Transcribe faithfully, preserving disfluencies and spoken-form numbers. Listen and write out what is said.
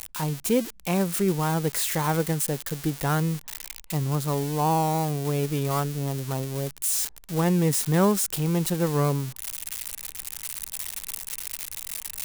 I did every wild extravagance that could be done and was a long way beyond the end of my wits when Miss Mills came into the room.